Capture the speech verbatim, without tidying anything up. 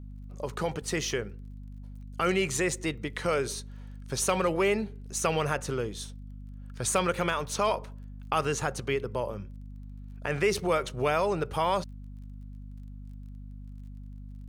of competition only existed because for someone to win, someone had to lose. For someone to come out on top, others had to be at the bottom. And this works well in the past.